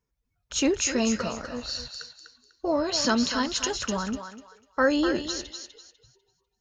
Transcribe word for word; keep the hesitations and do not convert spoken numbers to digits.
Two train cars, or sometimes just one, are used.